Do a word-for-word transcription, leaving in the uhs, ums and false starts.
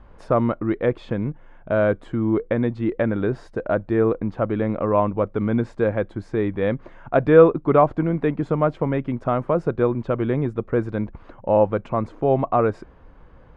some reaction uh, to energy analyst Adele Nchabileng around what the minister had to say there. Adele, good afternoon. Thank you so much for making time for us. Adele Nchabileng is the president of uh, Transform R S